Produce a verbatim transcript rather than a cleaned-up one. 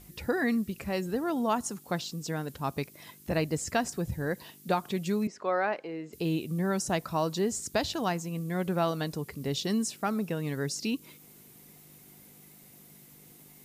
turn because there were lots of questions around the topic that I discussed with her. Doctor Julie Skora is a neuropsychologist specializing in neurodevelopmental conditions from McGill University.